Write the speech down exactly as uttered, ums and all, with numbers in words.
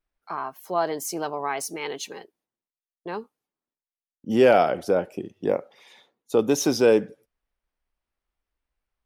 uh, flood and sea level rise management. No? Yeah, exactly. Yeah. So this is a